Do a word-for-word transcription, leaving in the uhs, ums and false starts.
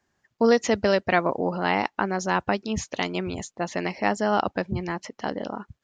Ulice byly pravoúhlé a na západní straně města se nacházela opevněná citadela.